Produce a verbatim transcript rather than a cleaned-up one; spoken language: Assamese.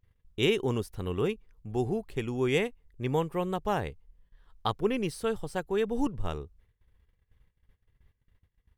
এই অনুষ্ঠানলৈ বহু খেলুৱৈয়ে নিমন্ত্ৰণ নাপায়। আপুনি নিশ্চয় সঁচাকৈয়ে বহুত ভাল!